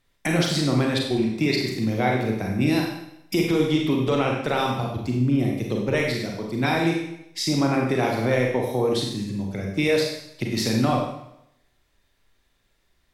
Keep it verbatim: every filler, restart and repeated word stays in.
Ενώ στις Ηνωμένες Πολιτείες και στη Μεγάλη Βρετανία η εκλογή του Ντόναλντ Τραμπ από τη μία και το Brexit από την άλλη σήμαναν τη ραγδαία υποχώρηση της δημοκρατίας και της ενότητας.